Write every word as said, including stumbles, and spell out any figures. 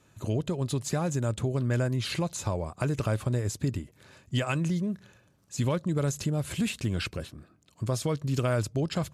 Grote und Sozialsenatorin Melanie Schlotzhauer, alle drei von der S P D. Ihr Anliegen? Sie wollten über das Thema Flüchtlinge sprechen. Und was wollten die drei als Botschaft